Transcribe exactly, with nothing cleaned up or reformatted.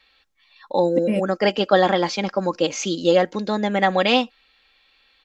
O u- Sí, uno cree que con las relaciones como que sí, llegué al punto donde me enamoré,